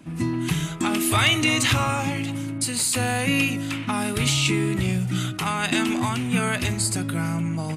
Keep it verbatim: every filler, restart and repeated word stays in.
I find it hard to say, I wish you knew I am on your Instagram.